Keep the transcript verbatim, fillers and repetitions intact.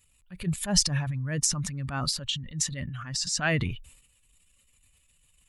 I confess to having read something about such an incident in high society.